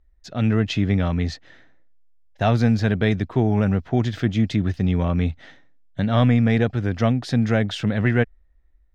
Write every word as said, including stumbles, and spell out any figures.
underachieving armies. Thousands had obeyed the call and reported for duty with the new army, an army made up of the drunks and dregs from every regiment.